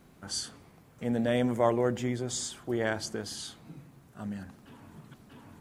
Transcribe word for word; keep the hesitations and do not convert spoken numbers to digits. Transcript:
In the name of our Lord Jesus, we ask this. Amen.